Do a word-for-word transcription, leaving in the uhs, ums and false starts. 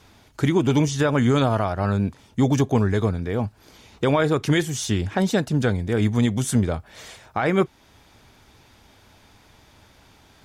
그리고 노동시장을 유연화하라라는 요구 조건을 내거는데요. 영화에서 김혜수 씨, 한시안 팀장인데요. 이분이 묻습니다. 아이엠에프